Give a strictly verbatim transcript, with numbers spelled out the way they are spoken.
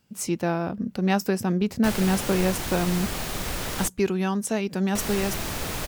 To miasto jest ambitne, to miasto jest um, aspirujące i to miasto jest